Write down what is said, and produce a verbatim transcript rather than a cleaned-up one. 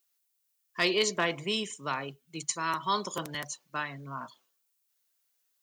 Hy is by it wiif wei, dy twa hanndigen net byinoar.